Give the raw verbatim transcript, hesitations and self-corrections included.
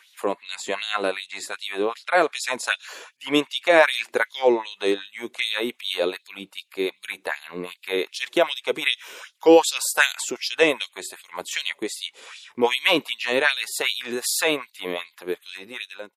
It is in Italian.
Front National legislative dell'Oltralpe, senza dimenticare il tracollo degli U K I P alle politiche britanniche. Cerchiamo di capire cosa sta succedendo a queste formazioni, a questi movimenti, in generale se il sentiment, per così dire, della